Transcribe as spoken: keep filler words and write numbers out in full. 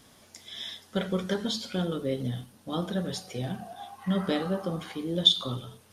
Per portar a pasturar l'ovella o altre bestiar, no perda ton fill l'escola.